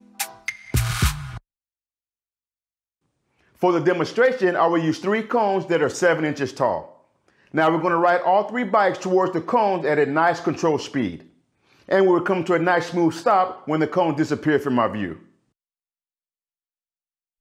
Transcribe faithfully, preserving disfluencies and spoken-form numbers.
For the demonstration, I will use three cones that are seven inches tall. Now we're going to ride all three bikes towards the cones at a nice controlled speed. And we'll come to a nice smooth stop when the cones disappear from my view.